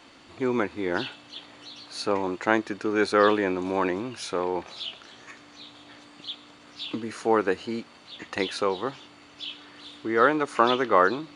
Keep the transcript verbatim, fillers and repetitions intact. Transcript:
humid here, so I'm trying to do this early in the morning, so before the heat takes over. We are in the front of the garden.